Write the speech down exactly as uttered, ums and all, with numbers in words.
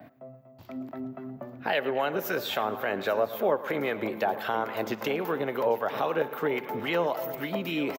Hi everyone, this is Sean Frangella for Premium Beat dot com, and today we're going to go over how to create real three D